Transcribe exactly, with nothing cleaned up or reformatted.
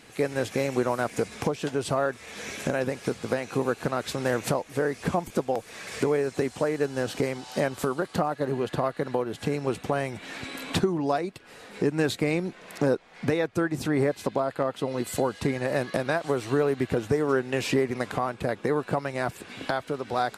in this game. We don't have to push it as hard. And I think that the Vancouver Canucks from there felt very comfortable the way that they played in this game. And for Rick Tocchet, who was talking about his team was playing too light in this game, uh, they had thirty-three hits, the Blackhawks only fourteen, and, and that was really because they were initiating the contact. They were coming after, after the Blackhawks.